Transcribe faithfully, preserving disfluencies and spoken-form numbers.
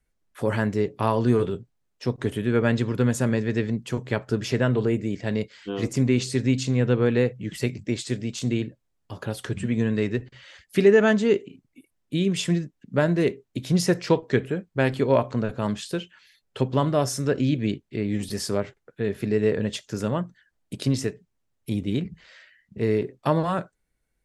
Forehand'i ağlıyordu. Çok kötüydü ve bence burada mesela Medvedev'in çok yaptığı bir şeyden dolayı değil. Hani evet. ritim değiştirdiği için ya da böyle yükseklik değiştirdiği için değil. Alcaraz kötü bir günündeydi. Filede bence iyiyim. Şimdi ben de ikinci set çok kötü. Belki o aklında kalmıştır. Toplamda aslında iyi bir e, yüzdesi var e, filede öne çıktığı zaman. İkinci set iyi değil. E, ama